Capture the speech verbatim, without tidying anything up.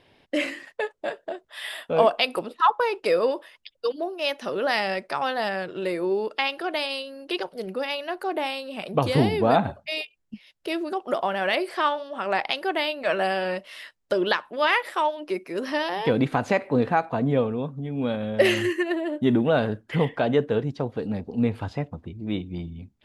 Ồ, Rồi, An cũng sốc ấy, kiểu cũng muốn nghe thử là coi là liệu An có đang cái góc nhìn của An nó có đang hạn bảo thủ chế về một quá. cái cái góc độ nào đấy không, hoặc là An có đang gọi là tự lập quá không, kiểu kiểu thế. Kiểu đi phán xét của người khác quá nhiều đúng không, nhưng mà nhưng đúng là theo cá nhân tớ thì trong việc này cũng nên phán xét một tí, vì vì